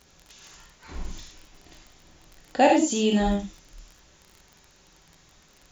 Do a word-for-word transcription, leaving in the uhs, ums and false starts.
корзина